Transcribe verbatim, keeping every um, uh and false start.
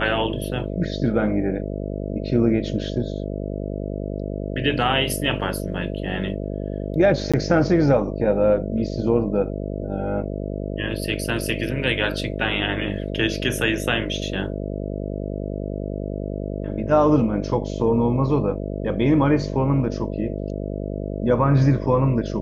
Bayağı olduysa. Geçmiştir ben gidelim. İki yılı geçmiştir. Bir de daha iyisini yaparsın belki yani. Gerçi seksen sekiz aldık ya, daha iyisi zor da. Ee... Yani seksen sekizin de gerçekten yani keşke sayısaymış ya. Ya bir daha alırım yani, çok sorun olmaz o da. Ya benim ALES puanım da çok iyi. Yabancı dil puanım da çok